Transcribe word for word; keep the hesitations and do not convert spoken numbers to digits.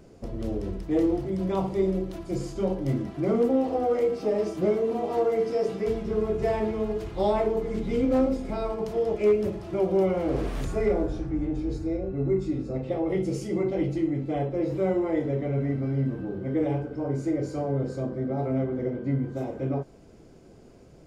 No, there will be nothing to stop you. No more R H S, no more R H S leader or Daniel. I will be the most powerful in the world. The seance should be interesting. The witches, I can't wait to see what they do with that. There's no way they're going to be believable. They're going to have to probably sing a song or something, but I don't know what they're going to do with that. They're not